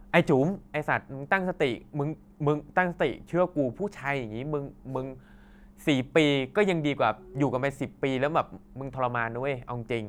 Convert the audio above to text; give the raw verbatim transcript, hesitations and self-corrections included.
ไอ้จุ๋มไอ้สัตว์มึงตั้งสติมึงมึงตั้งสติเชื่อกูผู้ชายอย่างนี้มึงมึงสี่ปีก็ยังดีกว่าอยู่กันไปสิบปีแล้วแบบมึงทรมานนะเว้ยเอาจริง